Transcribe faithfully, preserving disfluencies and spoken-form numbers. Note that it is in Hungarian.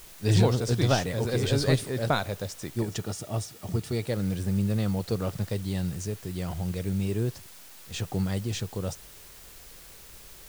De most ez friss, várjál, ez, okay, ez, ez, ez egy, egy pár hetes cikk. Jó, csak az, az, hogy fogják ellenőrizni, minden ilyen motorraknak egy ilyen, ezért, egy ilyen hangerőmérőt, és akkor megy, és akkor azt